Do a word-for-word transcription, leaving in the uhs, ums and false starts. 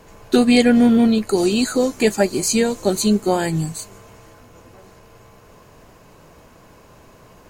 Tuvieron un único hijo, que falleció con cinco años.